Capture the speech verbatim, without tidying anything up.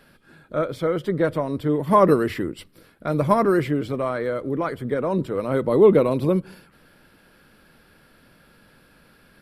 uh, so as to get on to harder issues. And the harder issues that I uh, would like to get onto, and I hope I will get onto them,